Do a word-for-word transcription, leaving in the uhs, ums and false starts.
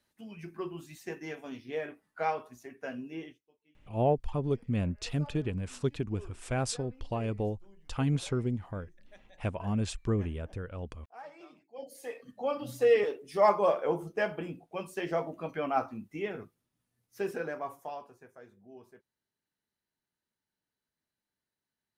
estúdio, produzir C D evangélico, country, sertanejo. All public men tempted and afflicted with a facile, pliable, time-serving heart have honest Brody at their elbow. Aí, quando você, quando você joga, eu até brinco, quando você joga o campeonato inteiro, você, você leva falta, você faz gol, você...